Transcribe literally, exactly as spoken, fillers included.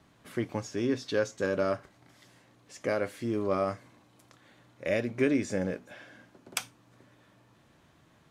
frequency. It's just that uh, it's got a few uh, added goodies in it.